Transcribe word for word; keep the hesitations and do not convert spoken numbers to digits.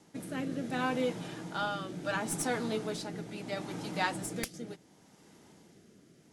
Excited about it, um, but I certainly wish I could be there with you guys, especially with